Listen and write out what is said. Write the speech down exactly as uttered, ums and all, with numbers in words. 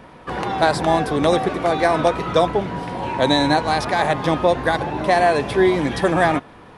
Pass them on to another fifty-five gallon bucket, dump them, and then that last guy had to jump up, grab a cat out of the tree, and then turn around and